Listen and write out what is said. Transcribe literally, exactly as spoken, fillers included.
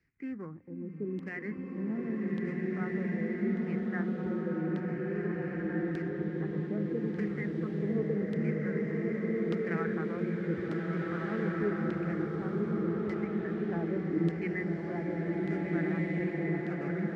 En estos lugares uno de los preocupados de ellos que están los trabajadores que están tienen lugares para los trabajadores.